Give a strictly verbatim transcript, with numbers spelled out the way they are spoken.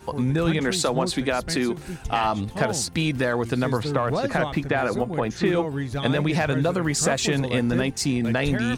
a million or so once we got to um, kind of speed there with the number of starts. It kind of peaked out at one point two, and then we had another recession in the nineteen ninety